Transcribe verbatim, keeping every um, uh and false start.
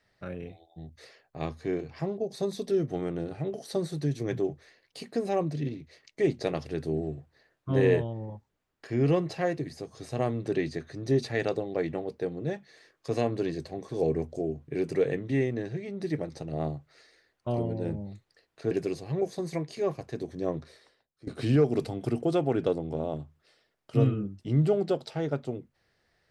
아, 예. 어, 아, 그 한국 선수들 보면은 한국 선수들 중에도 키 큰 사람들이 꽤 있잖아, 그래도. 근데 어, 그런 차이도 있어. 그 사람들의 이제 근질 차이라던가 이런 것 때문에 그 사람들이 이제 덩크가 어렵고, 예를 들어 엔비에이는 흑인들이 많잖아. 그러면은 어, 그 예를 들어서 한국 선수랑 키가 같아도 그냥 그 근력으로 덩크를 꽂아버리다던가 그런 음, 인종적 차이가 좀